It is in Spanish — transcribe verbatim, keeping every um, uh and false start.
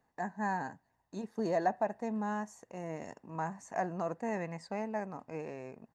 Ajá, y fui a la parte más, eh, más al norte de Venezuela, no, eh,